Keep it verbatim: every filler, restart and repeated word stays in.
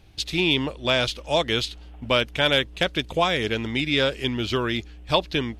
team last August, but kind of kept it quiet, and the media in Missouri helped him